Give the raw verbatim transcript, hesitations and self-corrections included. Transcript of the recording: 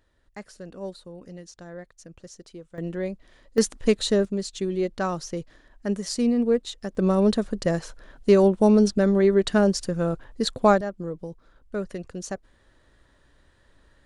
Excellent also in its direct simplicity of rendering is the picture of Miss Juliet Darcy, and the scene in which, at the moment of her death, the old woman's memory returns to her is quite admirable, both in concept